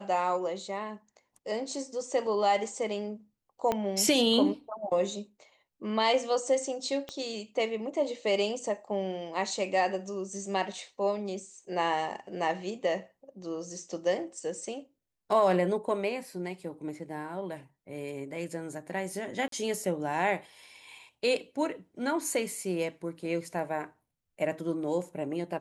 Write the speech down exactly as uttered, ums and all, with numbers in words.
da aula já, antes dos celulares serem comuns, como Sim. são hoje. Mas você sentiu que teve muita diferença com a chegada dos smartphones na, na vida dos estudantes, assim? Olha, no começo, né, que eu comecei a dar aula, é, dez anos atrás, já, já tinha celular. E por, não sei se é porque eu estava, era tudo novo para mim, eu